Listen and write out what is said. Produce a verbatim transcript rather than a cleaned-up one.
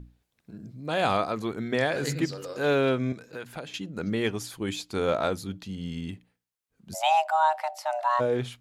Naja, also im Meer, es gibt ähm, verschiedene Meeresfrüchte, also die Seegurke zum Beispiel.